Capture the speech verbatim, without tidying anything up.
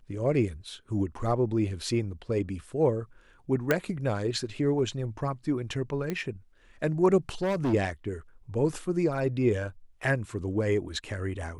The audience, who would probably have seen the play before, would recognize that here was an impromptu interpolation and would applaud the actor both for the idea and for the way it was carried out.